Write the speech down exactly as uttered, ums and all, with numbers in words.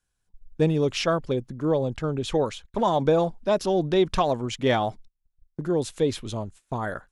Then he looked sharply at the girl and turned his horse. "Come on, Bill. That's old Dave Tolliver's gal." The girl's face was on fire.